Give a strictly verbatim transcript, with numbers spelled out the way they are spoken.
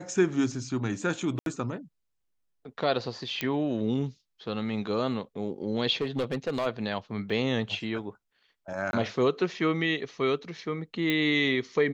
que você viu esse filme aí? Você assistiu o dois também? Cara, eu só assisti o um, se eu não me engano. O um acho que é de noventa e nove, né? É um filme bem antigo. Mas É. foi outro filme, foi outro filme que foi